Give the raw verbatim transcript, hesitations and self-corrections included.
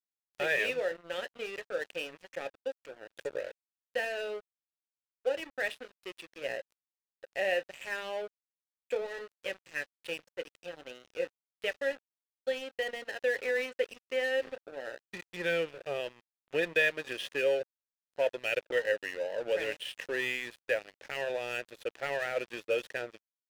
You are not new to hurricanes or tropical storms. Correct. So, what impressions did you get of how storms impact James City County? Is it differently than in other areas that you've been, or? You know, um, wind damage is still problematic wherever you are, whether right. it's trees, down in power lines, and so power outages, those kinds of